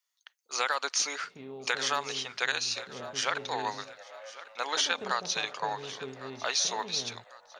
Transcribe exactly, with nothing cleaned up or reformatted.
Заради цих державних інтересів жертвували не лише працею і кров'ю, а й совістю.